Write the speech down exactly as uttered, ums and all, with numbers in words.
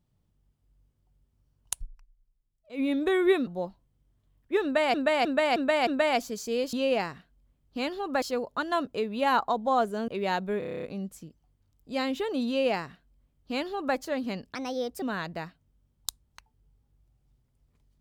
Ewimber wimbɔ. Wimbɛ mbɛ mbɛ mbɛ mbɛ hyehyɛ yie a hɛn ho bɛhyew ɔnam ewia a ɔbɔɔ dzen ewiaber nti. Yɛannhwɛ no yie a hɛn ho bɛkyer hɛn ana yeetum ada.